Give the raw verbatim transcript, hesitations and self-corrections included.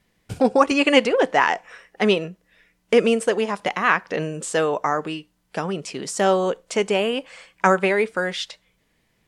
what are you going to do with that? I mean, it means that we have to act. And so are we going to? So today, our very first